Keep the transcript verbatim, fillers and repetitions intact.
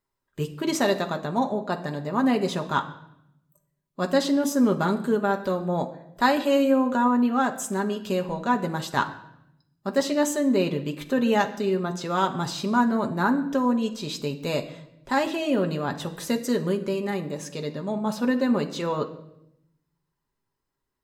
びっくりされた方も多かったのではないでしょうか。私の住むバンクーバー島も太平洋側には津波警報が出ました。私が住んでいるビクトリアという町は、まあ、島の南東に位置していて、太平洋には直接向いていないんですけれども、まあ、それでも一応